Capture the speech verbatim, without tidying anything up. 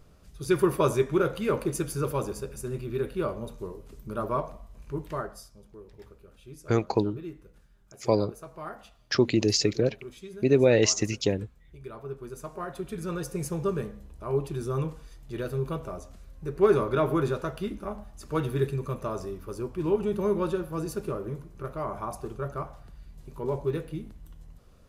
Se você for fazer por aqui, ó, o que, que você precisa fazer? Você, você tem que vir aqui, ó, vamos supor, gravar por partes. Vamos supor, colocar aqui, ó, X, ön kolu falan çok iyi destekler. Bir de bayağı estetik yani. E grava depois essa parte utilizando a extensão também, tá? Utilizando direto no Camtasia. Depois, ó, gravou, ele já tá aqui, tá? Você pode vir aqui no Camtasia e fazer o upload, ou então eu gosto de fazer isso aqui, ó. Eu venho pra cá, arrasto ele pra cá e coloco ele aqui.